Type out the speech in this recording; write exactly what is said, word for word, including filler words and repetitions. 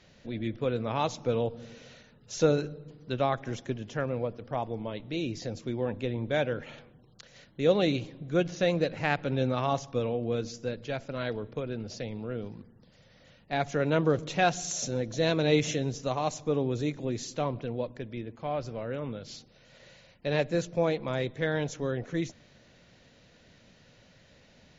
we'd be put in the hospital so the doctors could determine what the problem might be, since we weren't getting better. The only good thing that happened in the hospital was that Jeff and I were put in the same room. After a number of tests and examinations, the hospital was equally stumped in what could be the cause of our illness. And at this point, my parents were increasingly